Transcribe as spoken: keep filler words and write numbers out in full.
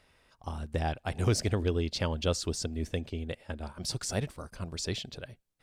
uh, that I know is going to really challenge us with some new thinking. And uh, I'm so excited for our conversation today.